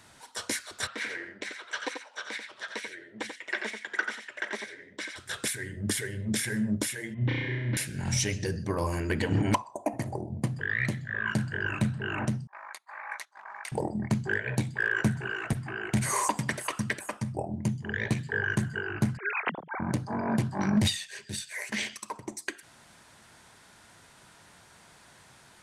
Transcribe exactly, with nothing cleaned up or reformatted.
Shake, shake, shake, now shake that bro and make it.